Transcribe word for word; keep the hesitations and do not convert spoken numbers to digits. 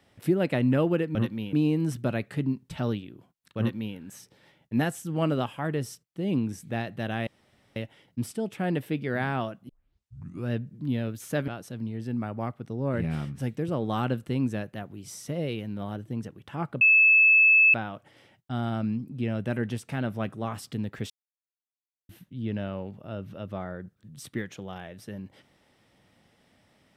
I feel like I know what it, what it means, but I couldn't tell you what it means. And that's one of the hardest things that, that I am still trying to figure out. Uh, you know, seven, about seven years in my walk with the Lord, yeah. It's like there's a lot of things that, that we say and a lot of things that we talk about, um, you know, that are just kind of like lost in the Christian, you know, of, of our spiritual lives. And